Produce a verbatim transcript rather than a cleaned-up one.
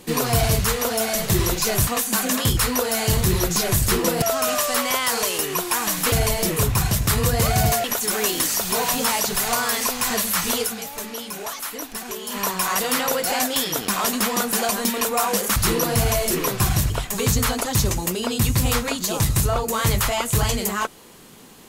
Do it, do it, do it just closest to me. Do it, do it, just do it. Coming finale. Yeah, do it. Victory. Hope you had your fun, cause this beat is meant for me. What sympathy? I don't know what that means. Only ones loving Monroe is do it. Vision's untouchable, meaning you can't reach it. Slow winding, fast lane, and hop.